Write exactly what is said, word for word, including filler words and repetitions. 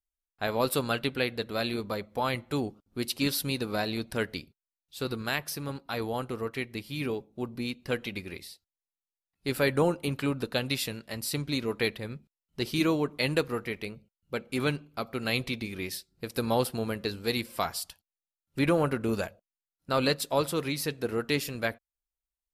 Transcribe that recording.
I have also multiplied that value by zero point two, which gives me the value thirty. So the maximum I want to rotate the hero would be thirty degrees. If I don't include the condition and simply rotate him, the hero would end up rotating, but even up to ninety degrees if the mouse movement is very fast. We don't want to do that. Now let's also reset the rotation back.